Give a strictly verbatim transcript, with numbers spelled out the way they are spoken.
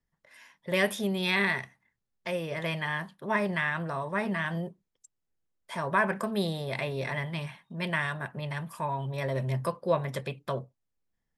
แล้วทีเนี้ย ไอ้อะไรนะ ว่ายน้ำเหรอ ว่ายน้ำ แถวบ้านมันก็มีไอ้อันนั้นไง แม่น้ำอะ มีน้ำคลอง มีอะไรแบบเนี้ย ก็กลัวมันจะไปตก